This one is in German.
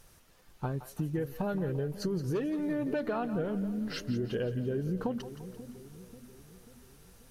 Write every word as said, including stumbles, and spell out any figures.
Als die Gefangenen zu singen begannen, spürte er wieder diesen Kontakt.